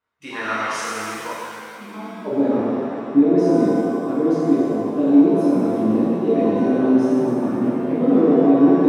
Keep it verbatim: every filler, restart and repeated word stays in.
di Nella Nostra Nemico. Ovvero, di questo tipo, abbiamo scritto dall'inizio alla fine gli eventi della nostra campagna e quello che probabilmente